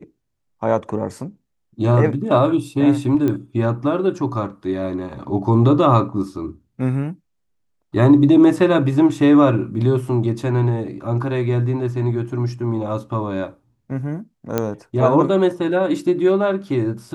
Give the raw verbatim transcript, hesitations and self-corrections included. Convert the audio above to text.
hayat kurarsın. Ya Ev bir de abi şey yani. şimdi fiyatlar da çok arttı yani. O konuda da haklısın. Hı hı. Yani bir de mesela bizim şey var biliyorsun geçen hani Ankara'ya geldiğinde seni götürmüştüm yine Aspava'ya. Hı hı. Evet. Ya Ben orada de mesela işte diyorlar ki